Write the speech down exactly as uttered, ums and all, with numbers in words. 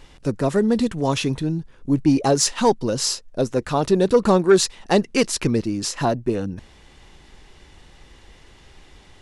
the government at Washington would be as helpless as the Continental Congress and its committees had been.